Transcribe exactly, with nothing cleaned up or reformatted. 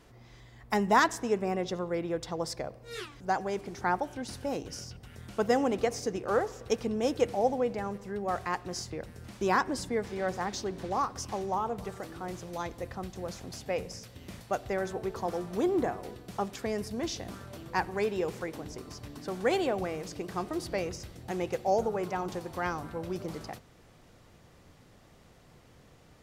And that's the advantage of a radio telescope. That wave can travel through space, but then when it gets to the Earth, it can make it all the way down through our atmosphere. The atmosphere of the Earth actually blocks a lot of different kinds of light that come to us from space. But there's what we call a window of transmission at radio frequencies. So radio waves can come from space and make it all the way down to the ground where we can detect.